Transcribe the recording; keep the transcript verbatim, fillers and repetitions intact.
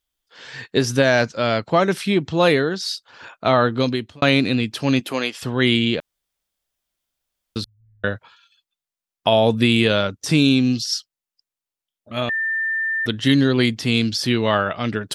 is that uh, quite a few players are going to be playing in the twenty twenty-three. All the uh, teams, uh, the junior league teams who are under